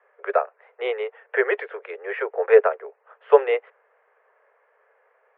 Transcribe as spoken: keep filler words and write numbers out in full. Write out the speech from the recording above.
그다 니니 페미티투기 뉴쇼 공배당요 솜니